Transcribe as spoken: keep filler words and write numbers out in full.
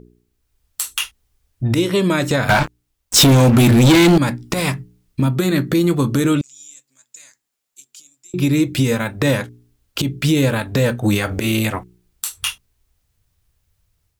Diki maca cingo bi rien matek ma bene pinyo bebedo liet matek I kin digri piera dek ki piera dek wi abiro.